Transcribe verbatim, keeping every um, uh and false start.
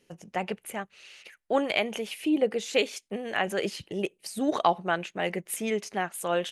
Also, da gibt's ja unendlich viele Geschichten. Also, ich le suche auch manchmal gezielt nach solchen